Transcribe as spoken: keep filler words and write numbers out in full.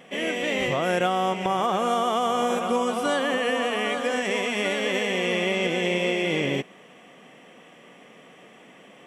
फरमा गुजर गए।